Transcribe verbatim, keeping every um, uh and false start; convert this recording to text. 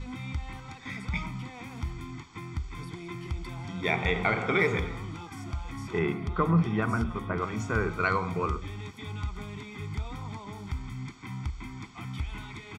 Ya, eh, a ver, te lo voy a hacer. Eh, ¿Cómo se llama el protagonista de Dragon Ball?